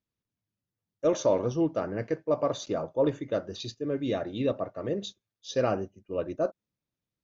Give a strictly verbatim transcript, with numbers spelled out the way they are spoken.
El sòl resultant en aquest pla parcial qualificat de sistema viari i d'aparcaments serà de titularitat